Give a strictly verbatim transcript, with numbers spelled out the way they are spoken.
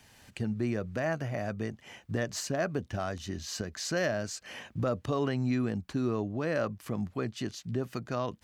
can be a bad habit that sabotages success by pulling you into a web from which it's difficult